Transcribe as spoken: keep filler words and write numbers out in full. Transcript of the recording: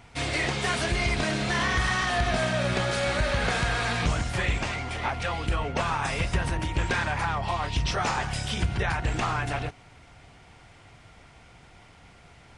It doesn't even matter. One thing, I don't know why. It doesn't even matter how hard you try. Keep that in mind. I